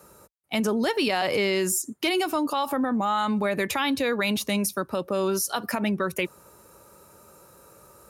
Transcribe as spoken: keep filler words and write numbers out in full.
And Olivia is getting a phone call from her mom where they're trying to arrange things for Popo's upcoming birthday.